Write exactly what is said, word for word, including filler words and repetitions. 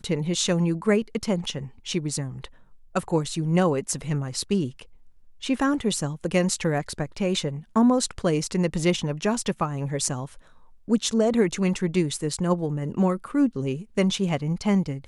Captain has shown you great attention," she resumed. "Of course you know it's of him I speak." She found herself, against her expectation, almost placed in the position of justifying herself, which led her to introduce this nobleman more crudely than she had intended.